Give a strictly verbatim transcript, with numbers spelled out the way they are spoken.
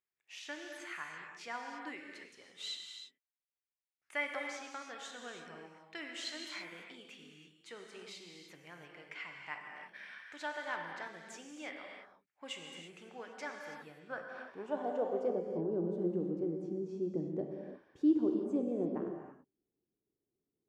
身材焦虑这件事。在东西方的社会里头，对于身材的议题究竟是怎么样的一个看待呢？不知道大家有没有这样的经验哦？或许你曾经听过这样子的言论，比如说很久不见的朋友，或是很久不见的亲戚等等，劈头一见面的打